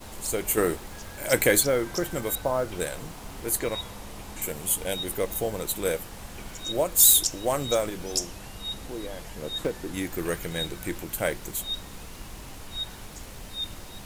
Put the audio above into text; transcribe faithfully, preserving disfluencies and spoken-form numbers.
So true. Okay, so question number five then. Let's get on questions, and we've got four minutes left. What's one valuable free action, a tip that you could recommend that people take that's